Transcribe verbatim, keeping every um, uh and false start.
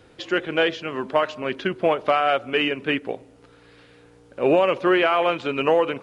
stricken nation of approximately two point five million people. One of three islands in the northern